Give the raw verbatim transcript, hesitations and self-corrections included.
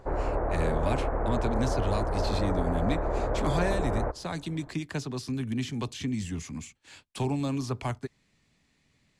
Ee, var ama tabii nasıl rahat geçeceği de önemli. Şimdi hayal edin, sakin bir kıyı kasabasında güneşin batışını izliyorsunuz. Torunlarınızla parkta